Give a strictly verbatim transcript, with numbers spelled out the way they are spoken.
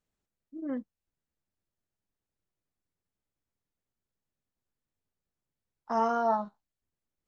Ừ. À,